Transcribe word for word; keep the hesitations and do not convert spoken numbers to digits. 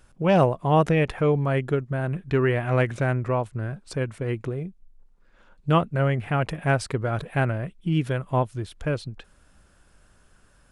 "Well, are they at home, my good man?" Darya Alexandrovna said vaguely, not knowing how to ask about Anna, even of this peasant.